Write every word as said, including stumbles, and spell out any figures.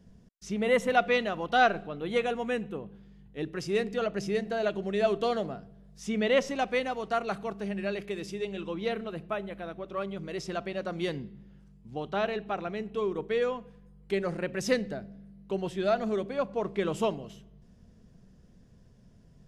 Si merece la pena votar cuando llega el momento el presidente o la presidenta de la comunidad autónoma, si merece la pena votar las Cortes Generales que deciden el Gobierno de España cada cuatro años, merece la pena también votar el Parlamento Europeo que nos representa como ciudadanos europeos porque lo somos.